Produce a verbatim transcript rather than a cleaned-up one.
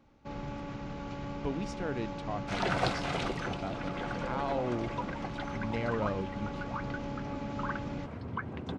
But we started talking about how narrow you can